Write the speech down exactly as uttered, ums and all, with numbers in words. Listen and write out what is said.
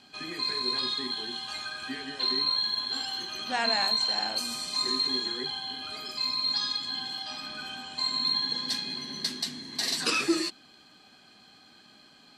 Do me a favor, have a seat, please. Do you have your I D? Badass, Dad. Are you from Missouri?